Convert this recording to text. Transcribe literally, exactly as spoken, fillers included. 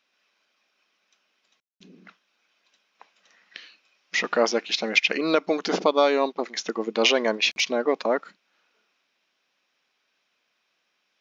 Przy okazji jakieś tam jeszcze inne punkty wpadają, pewnie z tego wydarzenia miesięcznego, tak?